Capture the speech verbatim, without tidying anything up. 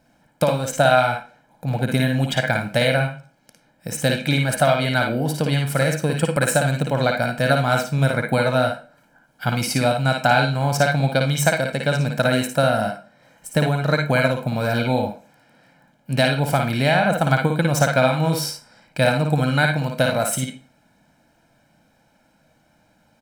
todo está como que tienen mucha cantera. Este, el clima estaba bien a gusto, bien fresco. De hecho, precisamente por la cantera más me recuerda a mi ciudad natal, ¿no? O sea, como que a mí Zacatecas me trae esta, este buen recuerdo como de algo, de algo familiar. Hasta me acuerdo que nos acabamos quedando como en una como terracita